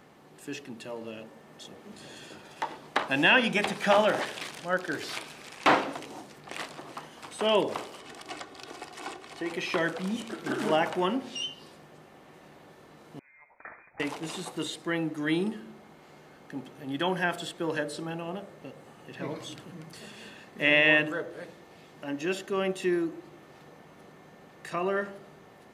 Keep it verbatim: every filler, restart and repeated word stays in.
Fish can tell that. So. And now you get to color markers. So, take a Sharpie, the black one. Take, this is the spring green, and you don't have to spill head cement on it, but it helps. And I'm just going to color